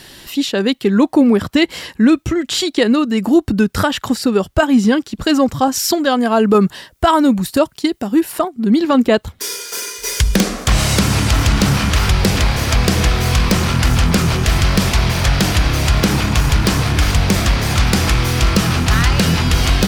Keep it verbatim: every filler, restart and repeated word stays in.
Fiche avec Loco Muerte, le plus chicano des groupes de trash crossover parisiens qui présentera son dernier album Parano Booster qui est paru fin deux mille vingt-quatre.